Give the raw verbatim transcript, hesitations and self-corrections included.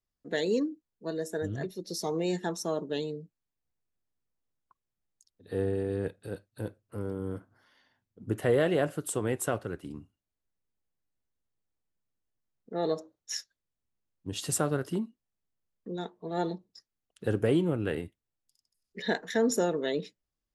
أربعين ولا سنة مم. ألف وتسعمية وخمسة وأربعين؟ آه آه آه آه. بتهيالي ألف وتسعمية وتسعة وتلاتين. غلط. مش تسعة وتلاتين؟ لا غلط. أربعين ولا ايه؟ لا خمسة وأربعين.